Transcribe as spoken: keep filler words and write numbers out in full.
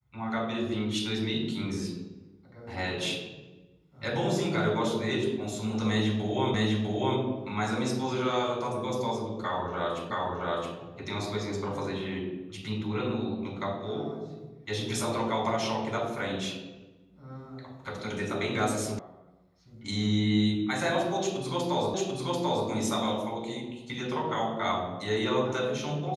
Um H B vinte dois mil e quinze hatch. É bonzinho, cara. Eu gosto dele. Tipo, o consumo também é de boa, é de boa. Mas a minha esposa já, já tá desgostosa do carro, já, tipo, porque tem umas coisinhas pra fazer de, de pintura no, no capô. E a gente precisava trocar o para-choque da frente. A pintura dele tá bem gasta, assim. E... Mas aí ela ficou, tipo, desgostosa, tipo, desgostosa com isso, sabe? Ela falou que, que queria trocar o carro. E aí ela até fechou um